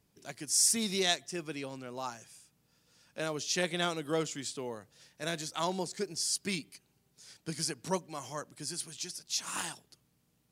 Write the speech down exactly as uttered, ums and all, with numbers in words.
I could see the activity on their life. And I was checking out in a grocery store, and I just I almost couldn't speak because it broke my heart because this was just a child.